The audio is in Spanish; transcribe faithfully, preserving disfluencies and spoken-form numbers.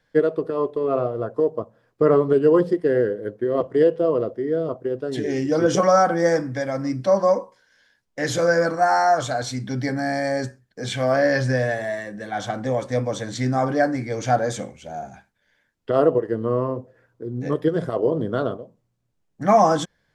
hubiera tocado toda la, la copa. Pero donde yo voy sí que el tío aprieta o la tía aprietan. Sí, y, yo le suelo dar bien, pero ni todo. Eso de verdad, o sea, si tú tienes, eso es de, de los antiguos tiempos, en sí no habría ni que usar eso. O sea, claro, porque no, no eh, tiene jabón ni nada, ¿no? no, es